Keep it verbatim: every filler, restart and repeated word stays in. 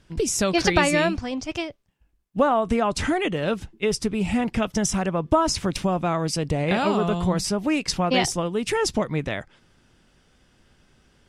It'd be so crazy. You have crazy. to buy your own plane ticket? Well, the alternative is to be handcuffed inside of a bus for twelve hours a day oh. over the course of weeks while yeah. they slowly transport me there.